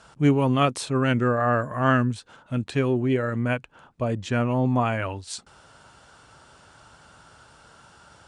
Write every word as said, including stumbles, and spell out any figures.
We will not surrender our arms until we are met by General Miles.